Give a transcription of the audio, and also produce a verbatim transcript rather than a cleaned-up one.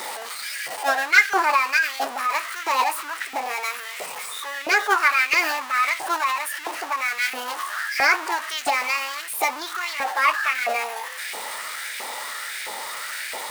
Corona को हराना है, भारत को वायरस मुक्त बनाना है। कोरोना को हराना है, भारत को वायरस मुक्त बनाना है। हाथ धोते जाना है, सभी को यह पाठ पढ़ाना है।